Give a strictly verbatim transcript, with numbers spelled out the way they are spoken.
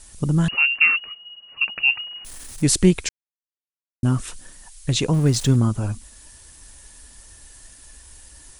What the matter? You speak true enough, as you always do, Mother.